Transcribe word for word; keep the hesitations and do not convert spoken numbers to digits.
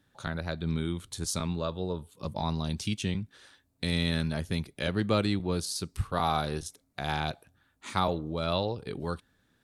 kind of had to move to some level of, of online teaching. And I think everybody was surprised at how well it worked.